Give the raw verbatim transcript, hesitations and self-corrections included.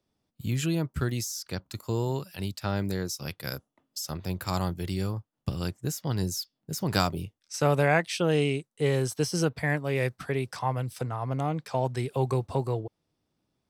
Usually, I'm pretty skeptical anytime there's like a something caught on video, but like this one is this one got me. So there actually is this is apparently a pretty common phenomenon called the Ogopogo.